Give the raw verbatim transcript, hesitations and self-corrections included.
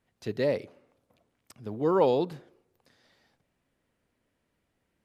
today. The world